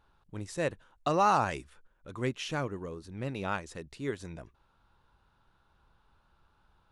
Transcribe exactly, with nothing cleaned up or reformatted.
When he said, "Alive!" a great shout arose, and many eyes had tears in them.